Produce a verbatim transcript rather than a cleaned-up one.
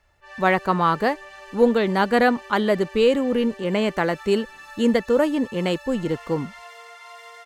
வழக்கமாக, உங்கள் நகரம் அல்லது பேரூரின் இணையதளத்தில் இந்தத் துறையின் இணைப்பு இருக்கும்.